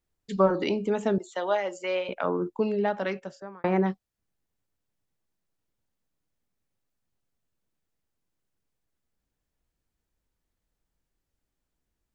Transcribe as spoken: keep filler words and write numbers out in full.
برضه انت مثلا بتسواها ازاي، او يكون لها طريقه تسويه معينه؟